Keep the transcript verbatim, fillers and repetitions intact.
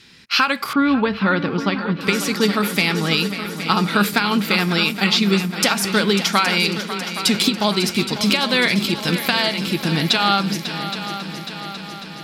had a crew with her that was like her, basically her family, um, her found family, and she was desperately trying to keep all these people together and keep them fed and keep them in jobs.